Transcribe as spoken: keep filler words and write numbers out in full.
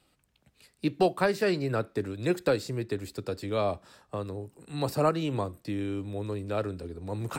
一方、会社員になってる、ネクタイ締めてる人たちが、あの、まあ、サラリーマンっていうものになるんだけど、まあ、昔